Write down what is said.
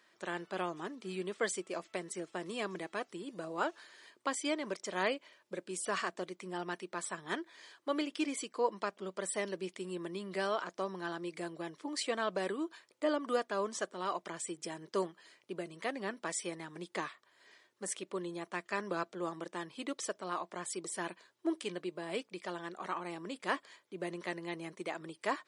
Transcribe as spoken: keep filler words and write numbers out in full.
Tran Perelman di University of Pennsylvania mendapati bahwa pasien yang bercerai, berpisah atau ditinggal mati pasangan memiliki risiko empat puluh persen lebih tinggi meninggal atau mengalami gangguan fungsional baru dalam dua tahun setelah operasi jantung dibandingkan dengan pasien yang menikah. Meskipun dinyatakan bahwa peluang bertahan hidup setelah operasi besar mungkin lebih baik di kalangan orang-orang yang menikah dibandingkan dengan yang tidak menikah,